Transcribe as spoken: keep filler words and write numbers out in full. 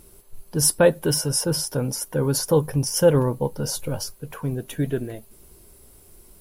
Despite this assistance, there was still considerable distrust between the two domains.